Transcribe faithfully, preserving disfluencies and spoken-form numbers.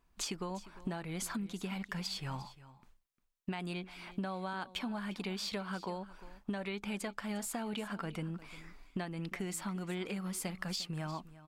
치고 너를 섬기게 할 것이요 만일 너와 평화하기를 싫어하고 너를 대적하여 싸우려 하거든 너는 그 성읍을 에워쌀 것이며